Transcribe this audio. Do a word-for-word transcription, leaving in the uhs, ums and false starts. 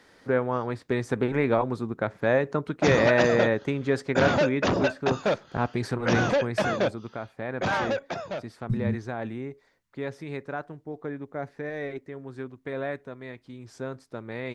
É uma, uma experiência bem legal o Museu do Café, tanto que é, tem dias que é gratuito, por isso que eu tava pensando na gente conhecer o Museu do Café, né, pra você, você se familiarizar ali, porque assim, retrata um pouco ali do café, e tem o Museu do Pelé também aqui em Santos também,